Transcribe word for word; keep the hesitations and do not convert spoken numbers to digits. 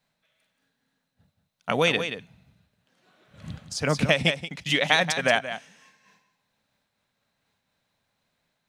I waited. I waited. I said, okay, could you add to that?